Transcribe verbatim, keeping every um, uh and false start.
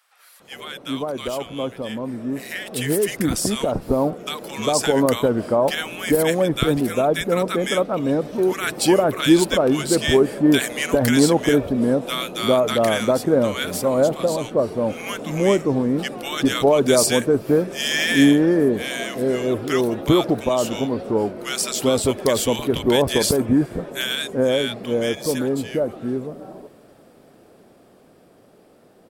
e vai dar o que nós chamamos de retificação da coluna cervical, que é uma enfermidade que não tem tratamento curativo para isso depois que termina o crescimento da, da, da criança. Então essa é uma situação muito ruim que pode acontecer e eu, eu, preocupado como eu sou com essa situação, porque sou ortopedista, é, é, tomei iniciativa